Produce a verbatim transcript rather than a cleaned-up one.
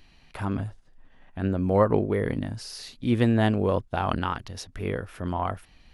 cometh, and the mortal weariness, even then wilt thou not disappear from our